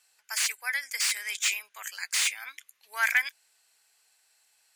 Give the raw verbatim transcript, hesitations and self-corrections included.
Para apaciguar el deseo de Jean por la acción, Warren